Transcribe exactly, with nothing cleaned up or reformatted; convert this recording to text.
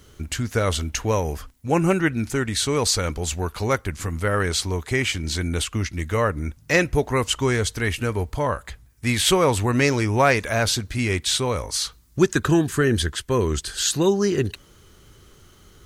In two thousand twelve, one hundred thirty soil samples were collected from various locations in Neskushny Garden and Pokrovskoye Streshnevo Park. These soils were mainly light acid pH soils. With the comb frames exposed, slowly and